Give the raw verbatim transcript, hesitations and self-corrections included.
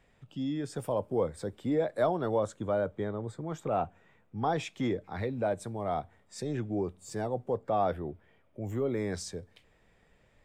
que você fala, pô, isso aqui é, é um negócio que vale a pena você mostrar. Mas que a realidade de você morar sem esgoto, sem água potável, com violência,